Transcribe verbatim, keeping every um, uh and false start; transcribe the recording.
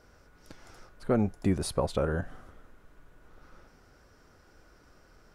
Let's go ahead and do the spell stutter.